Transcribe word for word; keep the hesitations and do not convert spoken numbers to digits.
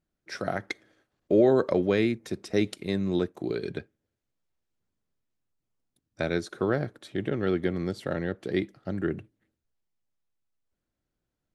track, or a way to take in liquid. That is correct. You're doing really good in this round. You're up to eight hundred.